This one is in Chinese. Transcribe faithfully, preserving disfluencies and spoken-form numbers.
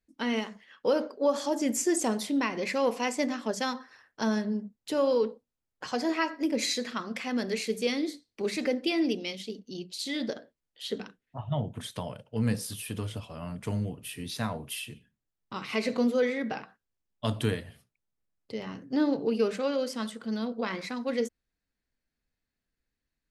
哎呀，我我好几次想去买的时候，我发现它好像，嗯，就好像它那个食堂开门的时间是不是跟店里面是一致的，是吧？啊，那我不知道哎，我每次去都是好像中午去，下午去。啊，还是工作日吧？哦，对，对啊，那我有时候我想去，可能晚上或者